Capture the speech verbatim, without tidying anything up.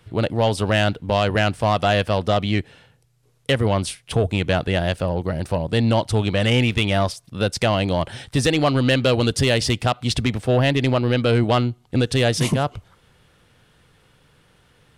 when it rolls around by round five A F L W, everyone's talking about the A F L Grand Final. They're not talking about anything else that's going on. Does anyone remember when the T A C Cup used to be beforehand? Anyone remember who won in the T A C Cup?